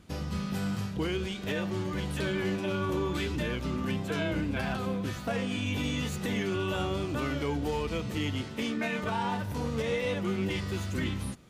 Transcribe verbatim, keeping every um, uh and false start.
Will he ever return? No, he'll never return now. His fate is still unknown. Oh, what a pity. He may ride forever 'neath the streets